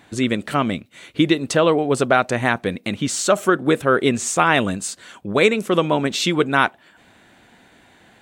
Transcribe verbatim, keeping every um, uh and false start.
was even coming. He didn't tell her what was about to happen, and he suffered with her in silence, waiting for the moment she would not